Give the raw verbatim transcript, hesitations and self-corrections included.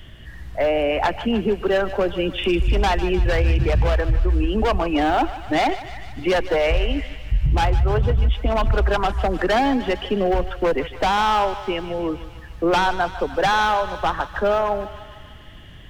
É, aqui em Rio Branco a gente finaliza ele agora no domingo, amanhã, né? Dia dez, mas hoje a gente tem uma programação grande aqui no Osso Florestal, temos lá na Sobral, no Barracão,